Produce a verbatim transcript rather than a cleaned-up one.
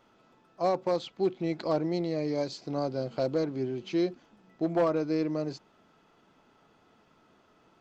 A P A Sputnik Armeniyaya istinadən xəbər verir ki, bu barədə Ermənistan